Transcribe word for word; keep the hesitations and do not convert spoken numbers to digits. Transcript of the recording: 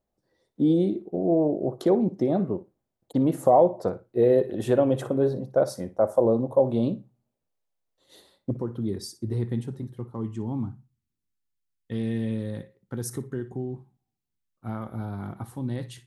E o, o que eu entendo que me falta é, geralmente, quando a gente está assim, está falando com alguém em português e de repente eu tenho que trocar o idioma, é, parece que eu perco a, a, a fonética